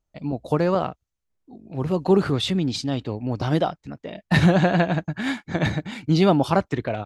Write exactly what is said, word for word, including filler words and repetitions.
もうこれは、俺はゴルフを趣味にしないともうダメだってなってにじゅうまんも払ってるから、